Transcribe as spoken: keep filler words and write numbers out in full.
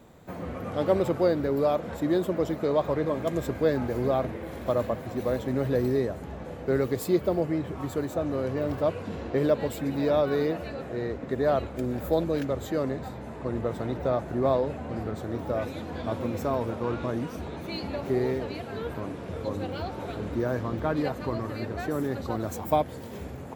ANCAP no se puede endeudar, si bien son proyectos de bajo riesgo, ANCAP no se puede endeudar para participar en eso y no es la idea. Pero lo que sí estamos visualizando desde ANCAP es la posibilidad de eh, crear un fondo de inversiones con inversionistas privados, con inversionistas atomizados de todo el país, que con, con entidades bancarias, con organizaciones, con las A F A Ps,